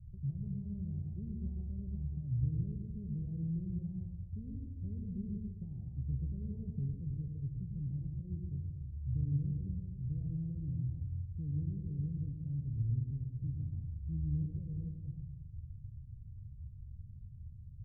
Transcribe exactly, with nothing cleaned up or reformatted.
Vamos a agregar un cuarto de taza de leche de almendra sin endulzar. ¿Y por qué te digo esto? Porque existen varios productos de leche de almendra que vienen con un endulzante, que vienen con azúcar, y no queremos